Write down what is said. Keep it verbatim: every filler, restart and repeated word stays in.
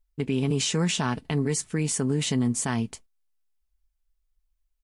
to be any sure shot and risk-free solution in sight.